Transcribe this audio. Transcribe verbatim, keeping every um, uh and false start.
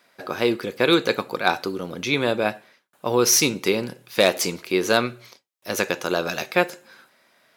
a helyükre kerültek, akkor átugrom a Gmailbe, ahol szintén felcímkézem ezeket a leveleket,